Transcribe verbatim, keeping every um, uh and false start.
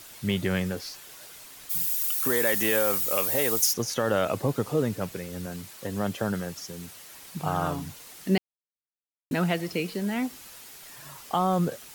me doing this great idea of, of hey, let's let's start a, a poker clothing company and then and run tournaments and wow. um, no, no hesitation there. Um,